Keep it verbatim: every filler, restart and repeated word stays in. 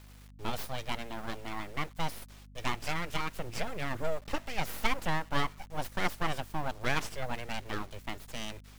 mostly getting to run there in Memphis. You got Jaron Jackson Junior, who could be a center, but was classified as a forward last year when he made an all-defense team.